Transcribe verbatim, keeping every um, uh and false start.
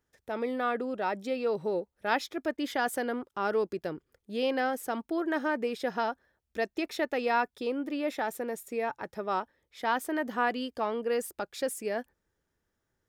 तमिऴनाडु राज्ययोः राष्ट्रपतिशासनम् आरोपितम्, येन सम्पूर्णः देशः प्रत्यक्षतया केन्द्रीयशासनस्य अथवा शासनधारि काङ्ग्रेस् पक्षस्य